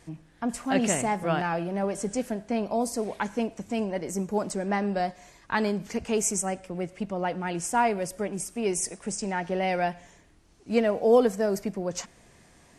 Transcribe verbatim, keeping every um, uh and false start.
I'm twenty-seven okay, right. now, you know, it's a different thing. Also, I think the thing that is important to remember, and in cases like with people like Miley Cyrus, Britney Spears, Christina Aguilera, you know, all of those people were